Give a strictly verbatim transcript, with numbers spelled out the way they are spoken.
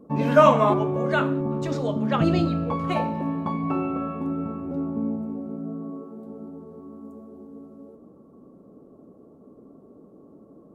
你让吗？我不让，就是我不让，因为你不配。